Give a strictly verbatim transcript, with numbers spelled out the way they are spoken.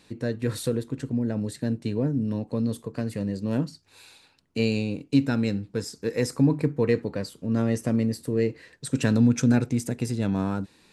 Ahorita yo solo escucho como la música antigua, no conozco canciones nuevas. Eh, y también, pues e- es como que por épocas. Una vez también estuve escuchando mucho un artista que se llamaba